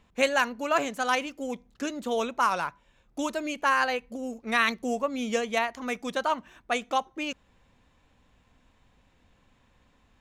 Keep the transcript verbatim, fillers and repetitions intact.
เห็นหลังกูแล้วเห็นสไลด์ที่กูขึ้นโชว์หรือเปล่าล่ะกูจะมีตาอะไรกูงานกูก็มีเยอะแยะทำไมกูจะต้องไปก๊อปปี้